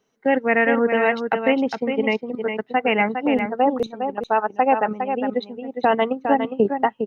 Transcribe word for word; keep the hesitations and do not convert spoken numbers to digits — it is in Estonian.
Kõrgvererõhutõvest aprillist sündinuid kimbutab sageli angiin, novembrist sündinud saavad sagedamini viirusinfektsioone ning kõrgheite.